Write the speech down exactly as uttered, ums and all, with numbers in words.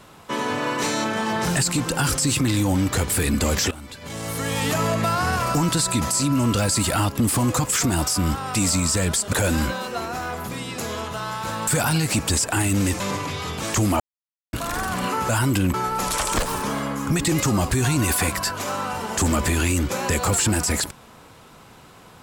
Es gibt achtzig Millionen Köpfe in Deutschland. Und es gibt siebenunddreißig Arten von Kopfschmerzen, die Sie selbst können. Für alle gibt es ein mit Thuma behandeln. Mit dem Thumapyrin-Effekt. Thumapyrin, der Kopfschmerzexperte.